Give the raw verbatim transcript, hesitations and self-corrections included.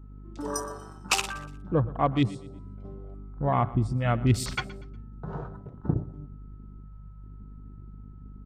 Loh, habis. Wah, habis ini habis.